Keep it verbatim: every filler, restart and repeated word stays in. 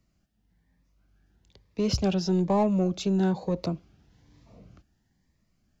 песня розенбаума утиная охота